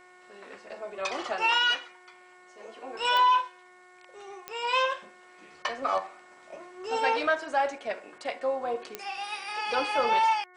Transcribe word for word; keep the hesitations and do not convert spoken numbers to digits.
So, die ist erstmal wieder runternehmen. Ist ja nicht ungefähr. Pass mal auf. Pass mal, geh mal zur Seite campen. Go away, please. Don't film it.